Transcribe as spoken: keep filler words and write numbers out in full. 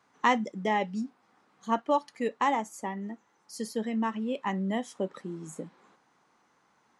ad-Dabi rapporte que Al-Hasan se serait marié à neuf reprises.